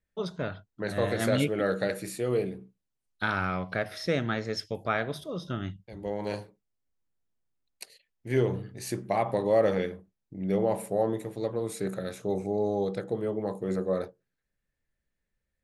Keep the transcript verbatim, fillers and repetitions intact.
Oscar. Mas qual que É, é você acha meio que... melhor, K F C ou ele? Ah, o K F C, mas esse Popeye é gostoso também. É bom, né? Viu? Esse papo agora, velho, me deu uma fome que eu vou falar pra você, cara. Acho que eu vou até comer alguma coisa agora.